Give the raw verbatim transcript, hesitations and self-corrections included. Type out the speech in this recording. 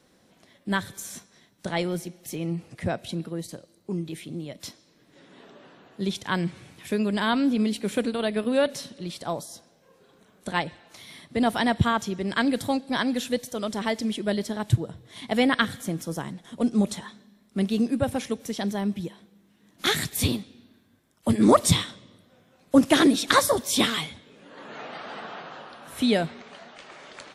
Nachts drei Uhr siebzehn, Körbchengröße undefiniert. Licht an. Schönen guten Abend, die Milch geschüttelt oder gerührt, Licht aus. Drei. Bin auf einer Party, bin angetrunken, angeschwitzt und unterhalte mich über Literatur. Erwähne achtzehn zu sein und Mutter. Mein Gegenüber verschluckt sich an seinem Bier. achtzehn und Mutter und gar nicht asozial. Vier.